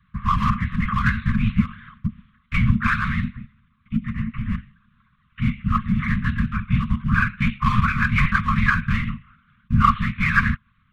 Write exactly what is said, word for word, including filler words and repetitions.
Por favor, que se mejore el servicio educadamente y tener que ver que los dirigentes del Partido Popular que cobran la dieta por ir al pleno no se quedan